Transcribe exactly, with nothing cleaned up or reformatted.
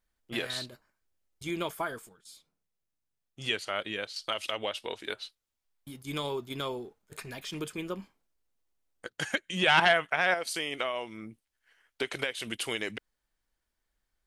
Yes. And do you know Fire Force? Yes, I yes I've I watched both. Yes. Do you know do you know the connection between them? Yeah, I have I have seen um the connection between it.